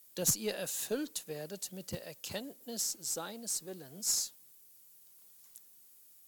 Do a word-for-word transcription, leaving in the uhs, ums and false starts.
dass ihr erfüllt werdet mit der Erkenntnis seines Willens